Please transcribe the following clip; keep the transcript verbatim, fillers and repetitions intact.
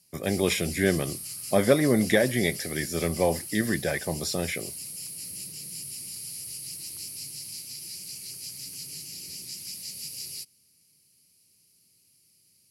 English and German, I value engaging activities that involve everyday conversation.